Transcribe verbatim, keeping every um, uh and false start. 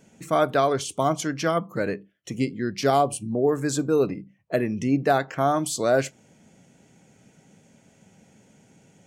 five dollars sponsored job credit to get your jobs more visibility at Indeed.com slash